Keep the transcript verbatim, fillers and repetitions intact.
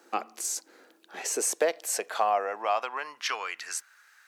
nuts. I suspect Sakara rather enjoyed his